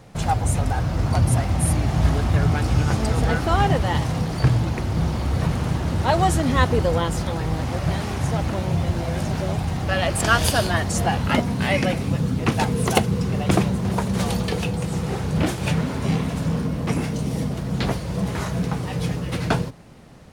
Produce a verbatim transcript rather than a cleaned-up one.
Travel so that website and see what they're running in October. I thought of that. I wasn't happy the last time I went with them. We stopped going with them years ago. But it's not so much that I, I like looking at that stuff to get ideas. I'm sure they're